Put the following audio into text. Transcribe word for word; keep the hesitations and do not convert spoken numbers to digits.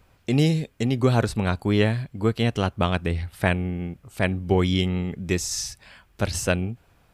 Ini ini gue harus mengakui ya, gue kayaknya telat banget deh fan fanboying this person.